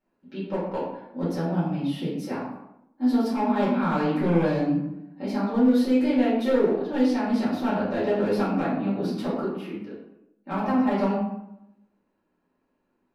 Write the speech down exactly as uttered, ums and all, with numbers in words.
哔啵啵，我整晚没睡觉，那时候超害怕的一个人，还想说有谁可以来救我，后来想一想算了，大家都在上班，因为我是翘课去的。然后到台中